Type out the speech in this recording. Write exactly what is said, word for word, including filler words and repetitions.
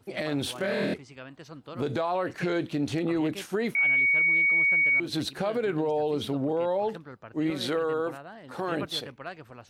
In Spain, the dollar could continue its free its coveted role as the world reserve currency.